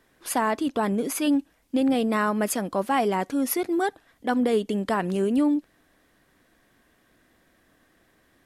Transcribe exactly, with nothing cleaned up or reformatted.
Xá thì toàn nữ sinh, nên ngày nào mà chẳng có vài lá thư sướt mướt, đong đầy tình cảm nhớ nhung.